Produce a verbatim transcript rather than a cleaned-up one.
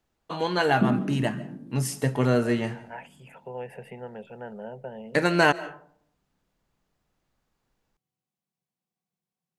Mona la vampira. No sé si te acuerdas de ella. Ah, hijo, esa sí no me suena nada, ¿eh? Era una